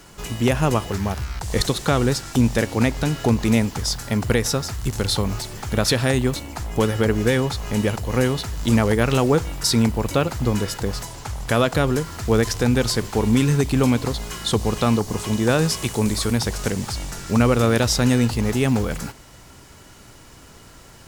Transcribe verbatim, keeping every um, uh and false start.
Viaja bajo el mar. Estos cables interconectan continentes, empresas y personas. Gracias a ellos, puedes ver videos, enviar correos y navegar la web sin importar dónde estés. Cada cable puede extenderse por miles de kilómetros soportando profundidades y condiciones extremas. Una verdadera hazaña de ingeniería moderna.